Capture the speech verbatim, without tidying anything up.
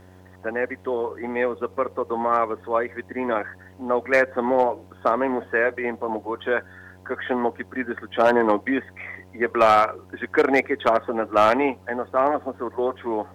da ne bi to imel zaprto doma v svojih vitrinah na ogled samo samemu sebi in pa mogoče kakšnemu, ki pride slučajno na obisk, je bila že kar nekaj časa na dlani. Enostavno sem se odločil,